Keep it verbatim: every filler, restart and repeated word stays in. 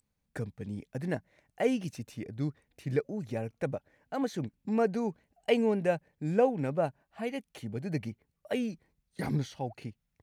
Company ꯑꯗꯨꯅ ꯑꯩꯒꯤ ꯆꯤꯊꯤ ꯑꯗꯨ ꯊꯤꯜꯂꯛꯎ ꯌꯥꯔꯛꯇꯕ ꯑꯃꯁꯨꯡ ꯃꯗꯨ ꯑꯩꯉꯣꯟꯗ ꯂꯧꯅꯕ ꯍꯥꯏꯔꯛꯈꯤꯕꯗꯨꯗꯒꯤ ꯑꯩ ꯌꯥꯝꯅ ꯁꯥꯎꯈꯤ꯫